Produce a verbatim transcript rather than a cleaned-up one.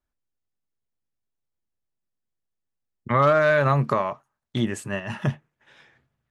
えー、なんか、いいですね。